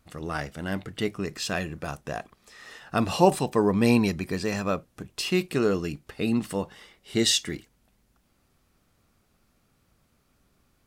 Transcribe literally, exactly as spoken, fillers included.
for life, and I'm particularly excited about that. I'm hopeful for Romania because they have a particularly painful history.